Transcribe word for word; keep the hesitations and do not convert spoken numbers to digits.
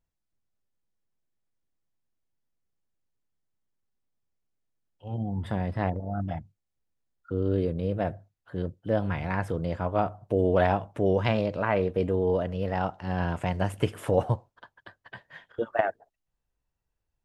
อืมใช่ใช่เพราะว่าแบบคืออยู่นี้แบบคือเรื่องใหม่ล่าสุดนี้เขาก็ปูแล้วปูให้ไล่ไปดูอันนี้แล้วอ่าแฟนตาสติกโฟร์คือแบบ